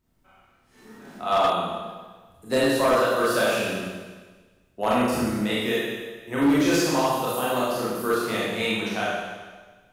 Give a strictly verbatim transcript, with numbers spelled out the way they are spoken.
Um, then as far as that first session, wanting to make it, you know, we had just come off the final episode of the first campaign, which had